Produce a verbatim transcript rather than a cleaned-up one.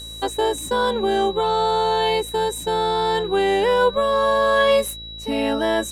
The sun will rise, the sun will rise, till as